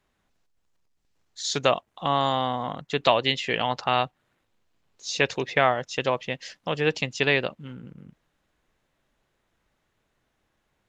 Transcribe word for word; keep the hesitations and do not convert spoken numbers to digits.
是的啊，就导进去，然后它切图片儿、切照片，那我觉得挺鸡肋的。嗯，